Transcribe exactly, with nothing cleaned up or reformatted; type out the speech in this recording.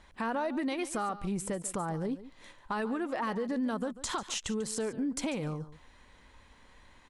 Had I been Aesop, he said slyly, I would have added another touch to a certain tale.